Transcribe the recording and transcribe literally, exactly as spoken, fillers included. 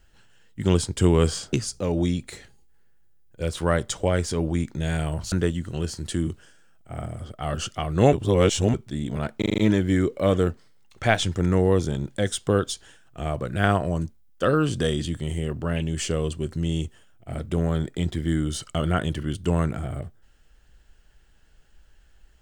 You can listen to us twice a week. That's right, twice a week now. Sunday you can listen to uh, our our normal show the when I interview other passionpreneurs and experts. Uh, but now on Thursdays you can hear brand new shows with me uh, doing interviews, uh, not interviews, doing uh,